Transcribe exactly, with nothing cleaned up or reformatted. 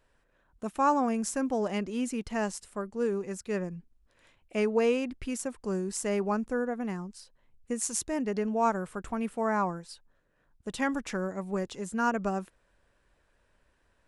The following simple and easy test for glue is given. A weighed piece of glue, say one-third of an ounce, is suspended in water for twenty-four hours, the temperature of which is not above